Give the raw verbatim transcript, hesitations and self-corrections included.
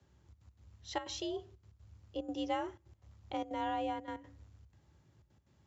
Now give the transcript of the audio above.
Shashi, Indira, and Narayana.